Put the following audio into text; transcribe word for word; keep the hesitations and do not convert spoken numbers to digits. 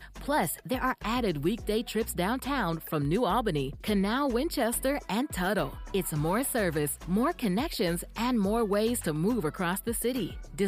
Plus, there are added weekday trips downtown from New Albany, Canal, Winchester, and Tuttle. It's more service, more connections, and more ways to move across the city.